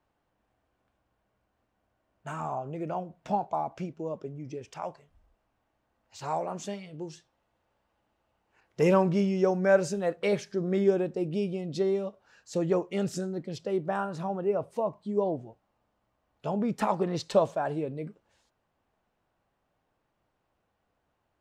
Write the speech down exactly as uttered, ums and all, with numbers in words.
No, nigga, don't pump our people up and you just talking. That's all I'm saying, Boosie. They don't give you your medicine, that extra meal that they give you in jail, so your insulin can stay balanced, homie. They'll fuck you over. Don't be talking this tough out here, nigga.